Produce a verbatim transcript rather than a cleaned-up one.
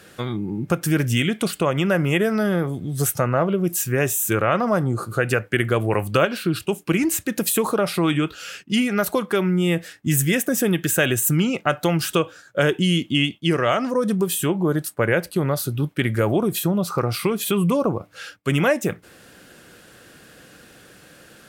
подтвердили то, что они намерены восстанавливать связь с Ираном, они хотят переговоров дальше, и что в принципе-то все хорошо идет. И насколько мне известно, сегодня писали СМИ о том, что э, и, и Иран вроде бы все говорит в порядке, у нас идут переговоры, все у нас хорошо, и все здорово. Понимаете?